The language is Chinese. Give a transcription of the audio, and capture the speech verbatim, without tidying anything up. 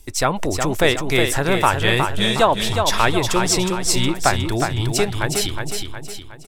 奖补助费给财团法人医药品查验中心及反毒民间团体。